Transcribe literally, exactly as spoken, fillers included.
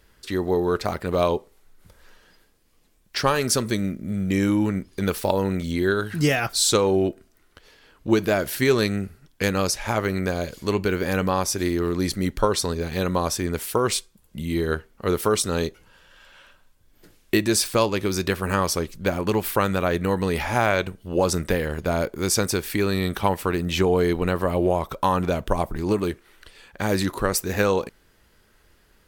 year where we're talking about trying something new in, in the following year. Yeah. So with that feeling and us having that little bit of animosity, or at least me personally, that animosity in the first year or the first night, it just felt like it was a different house. Like that little friend that I normally had wasn't there. That the sense of feeling and comfort and joy whenever I walk onto that property, literally as you crest the hill,